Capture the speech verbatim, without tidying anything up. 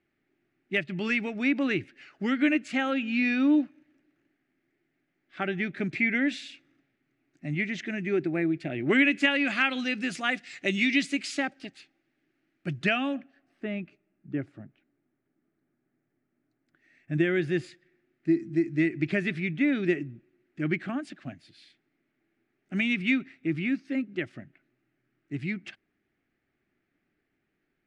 You have to believe what we believe. We're going to tell you how to do computers, and you're just going to do it the way we tell you. We're going to tell you how to live this life, and you just accept it. But don't think different. And there is this, the, the, the, because if you do, the, there'll be consequences. I mean, if you if you think different, if you